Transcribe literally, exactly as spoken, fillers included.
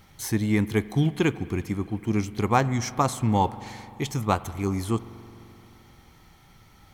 seria entre a Cultra, a Cooperativa Culturas do Trabalho, e o Espaço M O B. Este debate realizou